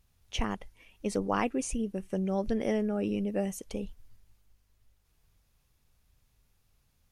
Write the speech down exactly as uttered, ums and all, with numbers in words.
Chad is a wide receiver for Northern Illinois University.